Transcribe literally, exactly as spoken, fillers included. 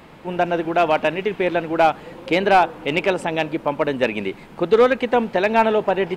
ఉందన్నది కూడా వాటన్నిటి పేర్లను కూడా కేంద్ర ఎన్నికల సంఘానికి పంపడం జరిగింది. కొద్ది రోజుల క్రితం తెలంగాణలో పర్యటి